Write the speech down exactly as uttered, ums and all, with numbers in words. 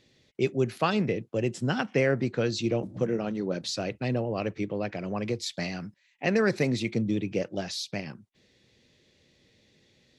it would find it, but it's not there because you don't put it on your website. And I know a lot of people like, I don't want to get spam. And there are things you can do to get less spam.